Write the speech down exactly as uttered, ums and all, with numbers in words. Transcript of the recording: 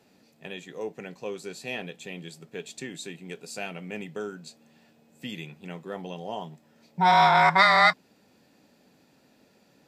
And as you open and close this hand, it changes the pitch too, so you can get the sound of many birds feeding, you know, grumbling along.